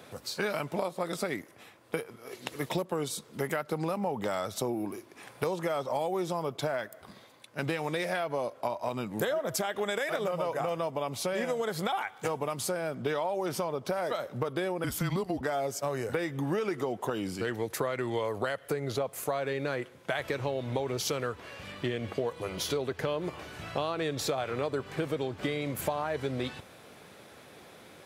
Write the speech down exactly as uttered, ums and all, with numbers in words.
Yeah, and plus, like I say, the, the Clippers, they got them limo guys, so those guys always on attack. And then when they have a, a on a, they on attack when it ain't a limo no, no, guy. No, no, but I'm saying even when it's not. No, but I'm saying they're always on attack. Right. But then when they see limo guys, oh yeah, they really go crazy. They will try to uh, wrap things up Friday night back at home, Moda Center in Portland. Still to come on Inside, another pivotal game five in the